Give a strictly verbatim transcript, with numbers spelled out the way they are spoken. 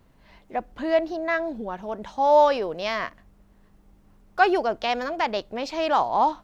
แล้วเพื่อนที่นั่งหัวโทนโท่อยู่เนี่ยก็อยู่กับแกมาตั้งแต่เด็กไม่ใช่หรอ